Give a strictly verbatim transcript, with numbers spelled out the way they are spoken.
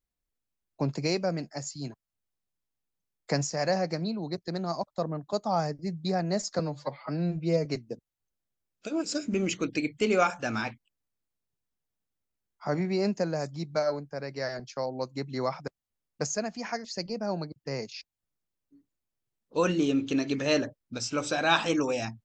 كنت جايبها من أسينا، كان سعرها جميل وجبت منها أكتر من قطعة هديت بيها، الناس كانوا فرحانين بيها جدا. طب يا صاحبي مش كنت جبت لي واحدة معاك؟ حبيبي أنت اللي هتجيب بقى وأنت راجع إن شاء الله تجيب لي واحدة، بس أنا في حاجة نفسي أجيبها وما جبتهاش. قول لي يمكن اجيبها لك، بس لو سعرها حلو يعني.